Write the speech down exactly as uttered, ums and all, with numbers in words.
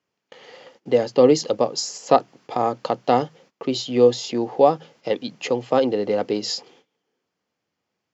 there are stories about Sat Pal Khattar Chris Yeo Siew Hua and Yip Cheong Fun in the database